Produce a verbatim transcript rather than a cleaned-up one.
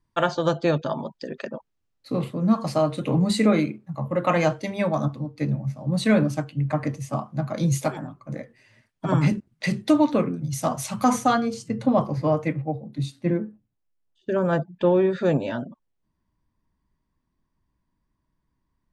から育てようとは思ってるけど。そうそう、なんかさ、ちょっと面白い、なんかこれからやってみようかなと思ってるのがさ、面白いのさっき見かけてさ、なんかインスタかなんかで、なんかペ、うん。ペットボトルにさ、逆さにしてトマト育てる方法って知ってる？知らない。どういうふうにやるの？